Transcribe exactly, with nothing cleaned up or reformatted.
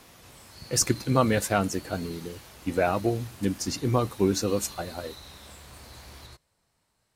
Es gibt immer mehr Fernsehkanäle, die Werbung nimmt sich immer größere Freiheiten.